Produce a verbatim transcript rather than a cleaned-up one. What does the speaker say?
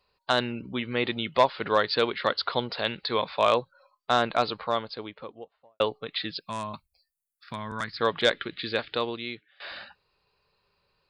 and we've made a new buffered writer which writes content to our file, and as a parameter we put what file, which is our file writer object, which is F W.